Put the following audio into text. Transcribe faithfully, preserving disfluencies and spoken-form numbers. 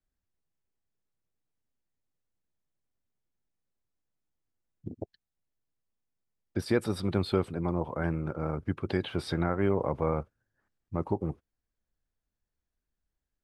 Bis jetzt ist es mit dem Surfen immer noch ein äh, hypothetisches Szenario, aber mal gucken.